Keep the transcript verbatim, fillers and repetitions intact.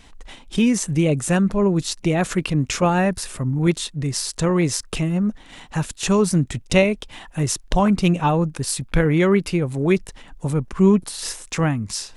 He's the example which the African tribes from which these stories came have chosen to take as pointing out the superiority of wit over brute strength.